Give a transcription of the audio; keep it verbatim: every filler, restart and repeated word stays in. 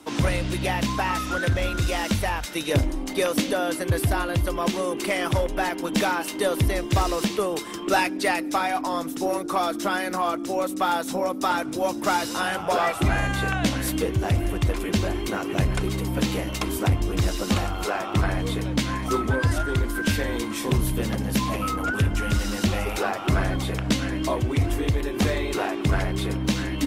Brain react fast when the maniac's after you. Guilt stirs in the silence of my room. Can't hold back with God, still sin follows through. Blackjack, firearms, foreign cars, trying hard, forest fires, horrified, war cries, iron bars. Black magic, spit life with every breath. Not likely to forget, it's like we never met. Black magic, the world screaming for change. Who's feeling this pain? Are we dreaming in vain? Black magic, are we dreaming in vain? Black magic.